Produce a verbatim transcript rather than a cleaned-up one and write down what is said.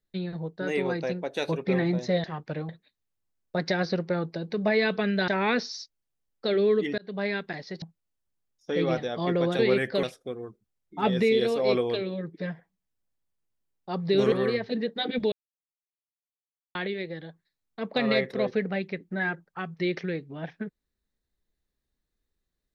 नहीं होता नहीं तो आई होता है, थिंक पचास रुपए फोर्टी होता नाइन है। से छाप रहे हो। पचास रुपए होता है तो भाई आप अंदाज पचास करोड़ ये रुपए तो भाई आप ऐसे छाप- सही सही बात है, है आपकी, ऑल ओवर पचास तो और एक एक करोड़ दस करोड़। आप यस दे रहे यस, हो ऑल एक ओवर। करोड़ रुपया। आप दे रहे हो या फिर जितना भी गाड़ी वगैरह, आपका नेट राइट राइट। प्रॉफिट भाई कितना है आप आप देख लो एक बार।